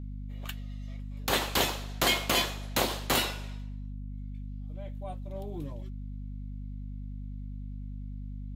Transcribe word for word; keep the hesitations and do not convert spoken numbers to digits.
tre quattro uno